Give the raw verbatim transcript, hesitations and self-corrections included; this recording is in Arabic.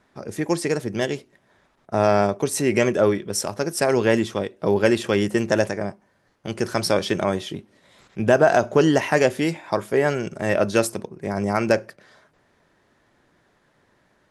في كرسي كده في دماغي. آه كرسي جامد قوي، بس اعتقد سعره غالي شويه، او غالي شويتين تلاتة كمان. ممكن خمسة وعشرين او عشرين. ده بقى كل حاجه فيه حرفيا ادجستبل، يعني عندك.